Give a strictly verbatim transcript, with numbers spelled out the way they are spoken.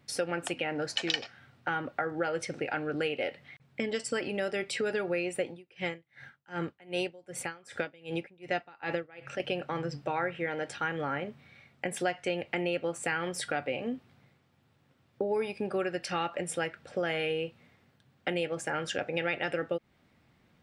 So once again, those two um, are relatively unrelated. And just to let you know, there are two other ways that you can um, enable the sound scrubbing, and you can do that by either right-clicking on this bar here on the timeline and selecting Enable Sound Scrubbing, or you can go to the top and select Play, Enable Sound Scrubbing, and right now they're both